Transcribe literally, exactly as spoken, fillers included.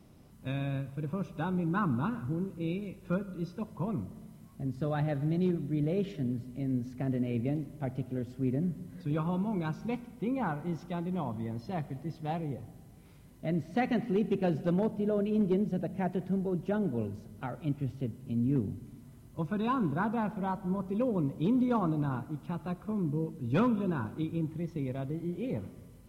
Uh, för det första, min mamma, hon är född i Stockholm. And so I have many relations in Scandinavia, in particular Sweden. Så jag har många släktingar i Skandinavien, särskilt i Sverige. And secondly, because the Motilone Indians of the Catatumbo jungles are interested in you. Och för det andra, därför att Motilone-indianerna i Catatumbo-djunglerna är intresserade i er.